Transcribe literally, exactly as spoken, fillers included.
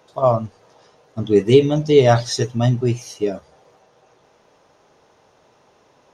ffôn, ond dwi ddim yn deall sut mae'n gweithio.